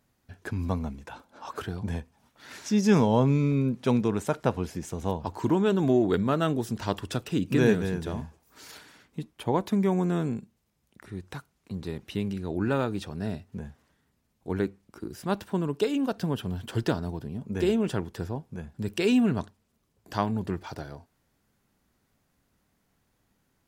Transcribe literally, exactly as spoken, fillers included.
금방 갑니다. 아, 그래요? 네. 시즌 일 정도를 싹 다 볼 수 있어서. 아, 그러면은 뭐 웬만한 곳은 다 도착해 있겠네요, 네네네. 진짜. 이, 저 같은 경우는 그 딱 이제 비행기가 올라가기 전에 네. 원래 그 스마트폰으로 게임 같은 걸 저는 절대 안 하거든요. 네. 게임을 잘 못해서. 네. 근데 게임을 막 다운로드를 받아요.